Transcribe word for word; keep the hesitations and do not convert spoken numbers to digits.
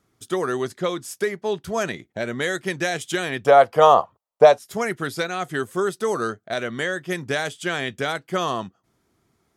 Order with code staple twenty at american giant dot com. That's twenty percent off your first order at american giant dot com